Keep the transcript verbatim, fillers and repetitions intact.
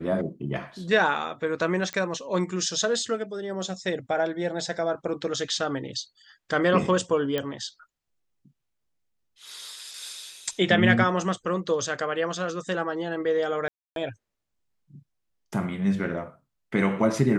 Ya, y ya. Ya, pero también nos quedamos. O incluso, ¿sabes lo que podríamos hacer para el viernes acabar pronto los exámenes? Cambiar el Sí. jueves por el viernes. Y también Mm, acabamos más pronto, o sea, acabaríamos a las doce de la mañana en vez de a la hora de comer. También es verdad. Pero ¿cuál sería